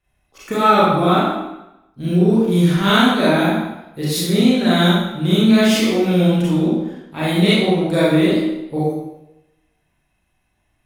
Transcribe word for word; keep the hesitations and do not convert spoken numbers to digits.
Kikaagwa ngu ihanga, ekibiina ningashi omuntu aine obugabe